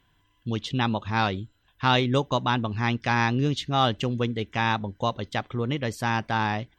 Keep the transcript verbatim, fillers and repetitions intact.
មួយឆ្នាំមកហើយហើយលោកក៏បានបង្ហាញការងឿងឆ្ងល់ជុំវិញដីកាបង្គាប់ឲ្យចាប់ខ្លួននេះដោយសារតែ